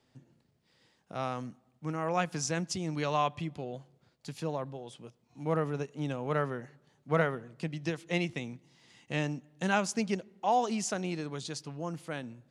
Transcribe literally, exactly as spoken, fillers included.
Um, when our life is empty and we allow people to fill our bowls with whatever, the, you know, whatever, whatever. It could be diff- anything. And and I was thinking all Esau needed was just one friend